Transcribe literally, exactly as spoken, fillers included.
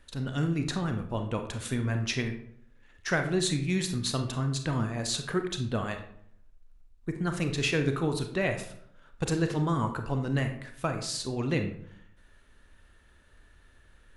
and only time upon Doctor Fu Manchu. Travellers who use them sometimes die as Sir Crichton died, with nothing to show the cause of death but a little mark upon the neck, face, or limb.